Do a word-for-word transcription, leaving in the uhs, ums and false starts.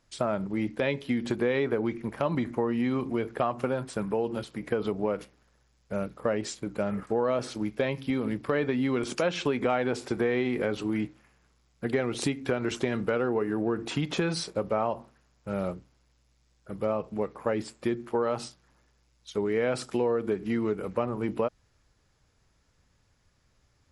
Son. We thank you today that we can come before you with confidence and boldness because of what uh, Christ has done for us. We thank you, and we pray that you would especially guide us today as we, again, would seek to understand better what your word teaches about uh, about what Christ did for us. So we ask, Lord, that you would abundantly bless